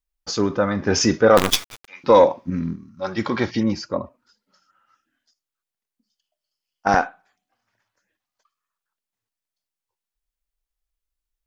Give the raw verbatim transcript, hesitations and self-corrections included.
Assolutamente sì, però ad un certo punto mh, non dico che finiscono. Eh,